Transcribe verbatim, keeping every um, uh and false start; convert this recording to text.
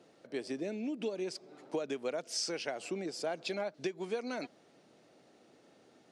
Prezident nu doresc cu adevărat să-și asume sarcina de guvernant.